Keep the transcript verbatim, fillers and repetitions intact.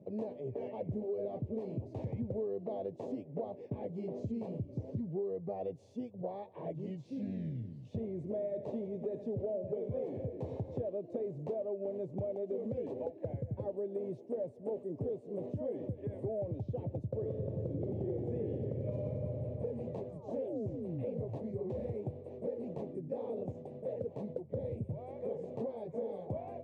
or nothing. I do what I please. You worry about a chick while I get cheese. You worry about a chick while I get cheese. Cheese, mad cheese that you won't believe. Cheddar tastes better when it's money to me. Okay. I release stress smoking Christmas tree. Go on the shopping spree to New Year's Eve. Let me get the chips, ain't no Frito-Lay. Let me get the dollars, let the people pay. Cause it's prime time.